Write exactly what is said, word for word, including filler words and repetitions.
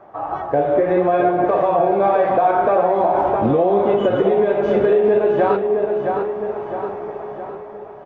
कल के दिन मैं मुंतखब होऊंगा, एक डॉक्टर हो, लोगों की तकलीफें अच्छी तरीके से जान